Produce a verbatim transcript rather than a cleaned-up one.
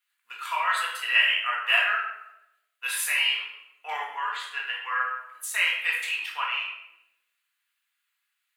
the cars of today are better, the same, or worse than they were, say, fifteen, twenty